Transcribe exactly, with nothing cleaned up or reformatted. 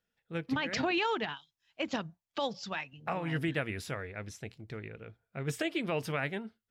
Looked My great. Toyota. It's a Volkswagen. Oh, your V W. Sorry. I was thinking Toyota. I was thinking Volkswagen.